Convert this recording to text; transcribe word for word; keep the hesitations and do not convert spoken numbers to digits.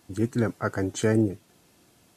свидетелем окончания